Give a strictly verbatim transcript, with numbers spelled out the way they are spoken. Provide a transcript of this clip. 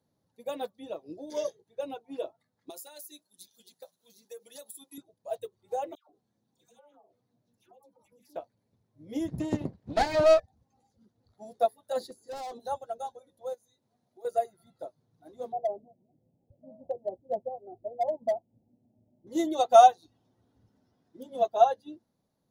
pigana bila nguo, kupigana bila masasi, kujidebria kusudi upate kupigana. Miti mawe kutafuta shida ngambo na ngambo ili tuweze kuweza hii vita. Na ndio maana ndugu, hii vita ni hasira sana, na inaomba nyinyi wakaaji, nyinyi wakaaji